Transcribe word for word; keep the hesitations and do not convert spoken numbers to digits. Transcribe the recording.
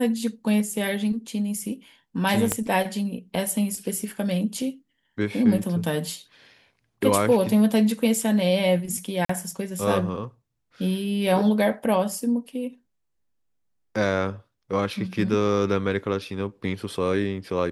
de conhecer a Argentina em si, mas a Sim, cidade, em- essa em especificamente, tenho muita perfeito. vontade. Eu Porque, tipo, acho eu que. tenho vontade de conhecer a neve, esquiar, essas coisas, sabe? Aham. E é um Eu, lugar próximo que. é, eu acho que aqui Uhum. da, da América Latina eu penso só em, sei lá,